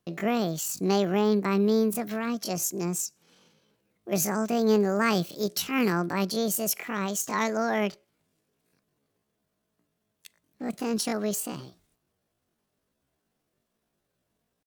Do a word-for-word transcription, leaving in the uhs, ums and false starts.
grace may reign by means of righteousness, resulting in life eternal by Jesus Christ our Lord. What then shall we say?